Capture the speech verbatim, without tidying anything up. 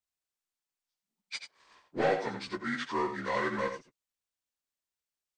Welcome to the Beast Road United Methodist.